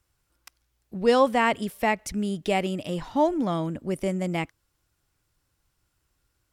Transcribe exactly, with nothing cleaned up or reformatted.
will that affect me getting a home loan within the next